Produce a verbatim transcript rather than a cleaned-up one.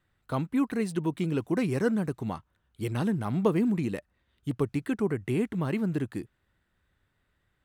Computerised புக்கிங்ல கூட error நடக்குமா? என்னால நம்பவே முடியல! இப்ப டிக்கெட்டோட டேட் மாறி வந்திருக்கு.